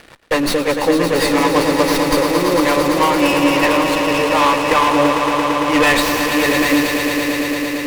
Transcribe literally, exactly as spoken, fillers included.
Penso che comunque sia una cosa abbastanza comune, ormai nella nostra società abbiamo diversi elementi